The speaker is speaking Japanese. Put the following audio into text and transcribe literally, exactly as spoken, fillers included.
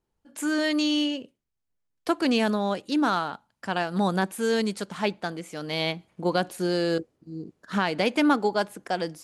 普通に、特にあの、今からもう夏にちょっと入ったんですよね。ごがつ、はい。大体まあごがつから